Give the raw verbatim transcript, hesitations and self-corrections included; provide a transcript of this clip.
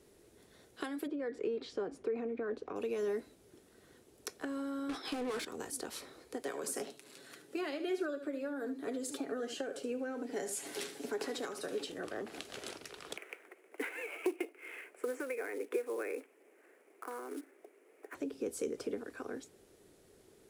one hundred fifty yards each, so it's three hundred yards altogether. Uh, hand wash, all that stuff that they always say. But yeah, it is really pretty yarn. I just can't really show it to you well because if I touch it, I'll start itching real bad. So this will be going in the giveaway. Um, I think you can see the two different colors.